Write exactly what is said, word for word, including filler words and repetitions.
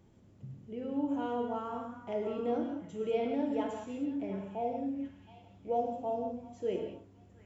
Lui Hah Wah Elena Juliana Yasin and Hong Wong Hong Suen